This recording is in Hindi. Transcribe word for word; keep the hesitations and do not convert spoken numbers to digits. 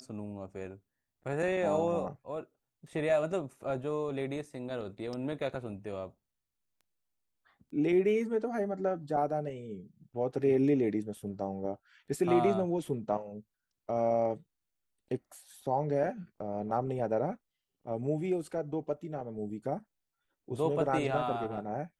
सुनूंगा फिर। वैसे हाँ और हाँ। और श्रेया मतलब अ, जो लेडी सिंगर होती है उनमें क्या क्या सुनते हो आप? लेडीज में तो भाई मतलब ज्यादा नहीं, बहुत रेयरली लेडीज में सुनता हूँ। जैसे लेडीज में हाँ। वो सुनता हूँ, अ, एक सॉन्ग है, अ, नाम नहीं याद आ रहा, मूवी है उसका, दो पति नाम है मूवी का। दो उसमें एक पति, रांझना करके हाँ। गाना है।